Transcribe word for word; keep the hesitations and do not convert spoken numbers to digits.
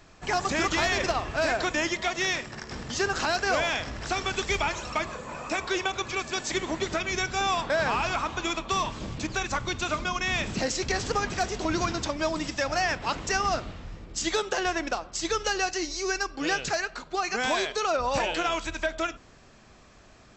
한번 들어가야 됩니다. 탱크 네 기까지 이제는 가야 돼요. 네. 쌍변도 꽤 많이, 많이 탱크 이만큼 줄었으면 지금이 공격 타이밍이 될까요? 네. 아유, 한번 여기서 또 뒷다리 잡고 있죠, 정명훈이. 대시 가스멀티까지 돌리고 있는 정명훈이기 때문에 박재훈 지금 달려야 됩니다. 지금 달려야지 이후에는 물량 차이를 극복하기가 네. 더 힘들어요. 탱크 나올 수 있는 팩토리